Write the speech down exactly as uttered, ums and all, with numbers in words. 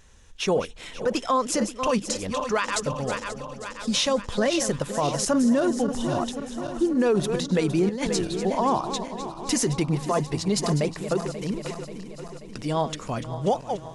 Joy. But the aunt said hoity and drat the boy. He shall play, said the father, some noble part. Who knows but it may be in letters or art? 'Tis a dignified business to make folk think. But the aunt cried, what?